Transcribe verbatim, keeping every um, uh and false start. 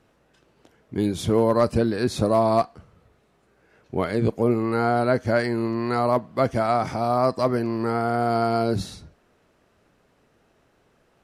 من سورة الإسراء: وإذ قلنا لك إن ربك أحاط بالناس